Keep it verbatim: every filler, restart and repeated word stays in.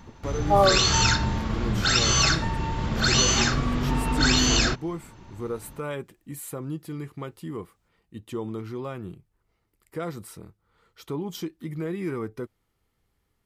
Чистейшая любовь вырастает из сомнительных мотивов и темных желаний. Кажется, что лучше игнорировать так